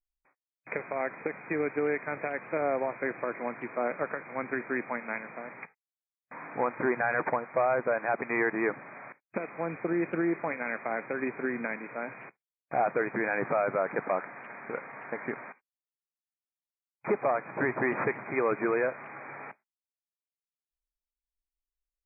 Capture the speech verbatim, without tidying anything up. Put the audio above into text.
Echo Fox six Kilo Juliet, contact uh, Las Vegas Park one two five, or correction, one three three point nine five. one three nine point five, and Happy New Year to you. That's one three three point nine five, thirty-three ninety-five. Ah, thirty-three ninety-five, uh, Kit Fox. Good. Thank you. Kit Fox three three six Kilo Juliet.